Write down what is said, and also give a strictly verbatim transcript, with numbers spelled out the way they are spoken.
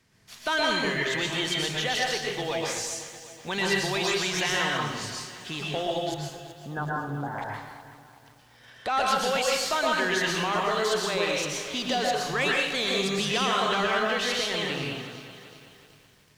thunders with his majestic voice. When his voice resounds, he holds nothing back. God's voice thunders in marvelous ways. He does great things beyond our understanding.